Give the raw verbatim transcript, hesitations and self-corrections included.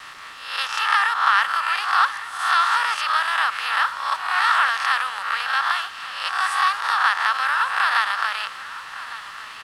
ଏସିଆର ପାର୍କଗୁଡ଼ିକ ସହର ଜୀବନର ଭିଡ଼ ଓ କୋଳାହଳଠାରୁ ମୁକୁଳିବା ପାଇଁ ଏକ ଶାନ୍ତ ବାତାବରଣ ପ୍ରଦାନ କରେ।